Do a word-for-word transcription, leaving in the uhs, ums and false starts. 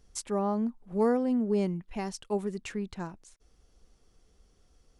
Strong, whirling wind passed over the treetops.